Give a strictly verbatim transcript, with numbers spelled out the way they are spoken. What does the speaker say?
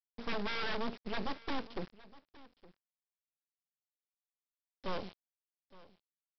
fazer algum tipo de exercício. É.